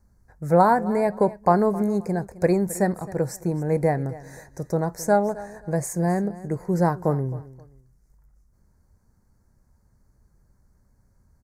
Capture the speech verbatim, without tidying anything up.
Vládne jako panovník nad princem a prostým lidem. Toto napsal ve svém Duchu zákonů.